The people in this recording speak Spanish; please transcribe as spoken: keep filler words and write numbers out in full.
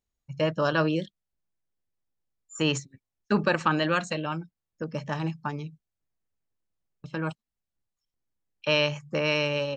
Este de toda la vida. Sí, sí. Súper fan del Barcelona. Tú que estás en España. Mucho el Bar- Este,